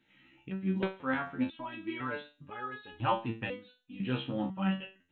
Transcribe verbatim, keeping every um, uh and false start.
If you look for African swine virus, virus in healthy pigs, you just won't find it.